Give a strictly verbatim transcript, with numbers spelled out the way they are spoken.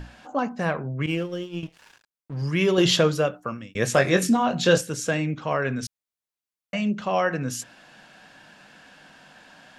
Like that really, really shows up for me. It's like it's not just the same card in the same card in the